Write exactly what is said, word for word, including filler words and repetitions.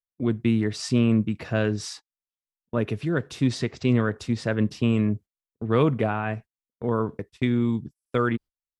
would be your scene, because like if you're a two sixteen or a two seventeen road guy or a two thirty